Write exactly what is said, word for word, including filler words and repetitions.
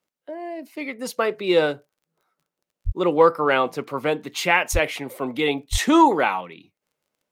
I figured this might be a little workaround to prevent the chat section from getting too rowdy.